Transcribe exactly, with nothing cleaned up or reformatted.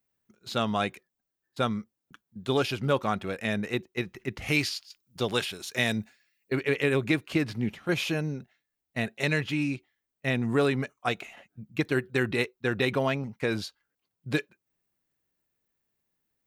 some like some delicious milk onto it, and it it it tastes delicious, and it, it, it'll give kids nutrition and energy, and really like get their their day their day going, because the